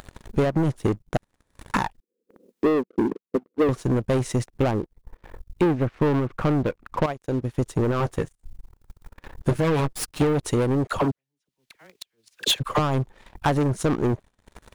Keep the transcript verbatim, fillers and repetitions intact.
We admitted that guilty would result in the basest blank, is a form of conduct quite unbefitting an artist. The very obscurity and incomprehensible character of such a crime, adding something